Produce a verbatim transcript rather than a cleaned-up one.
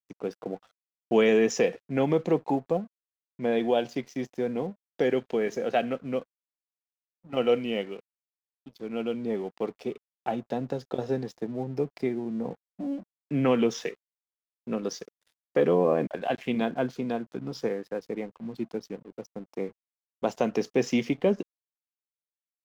es como, puede ser. No me preocupa, me da igual si existe o no, pero puede ser. O sea, no, no, no lo niego. Yo no lo niego porque hay tantas cosas en este mundo que uno mm, no lo sé, no lo sé. Pero en- al, al final, al final, pues no sé, o sea, serían como situaciones bastante, bastante específicas